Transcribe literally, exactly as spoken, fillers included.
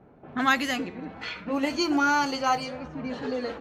हम आगे जाएंगे। दूल्हे की माँ ले जा रही है, वीडियो से ले ले।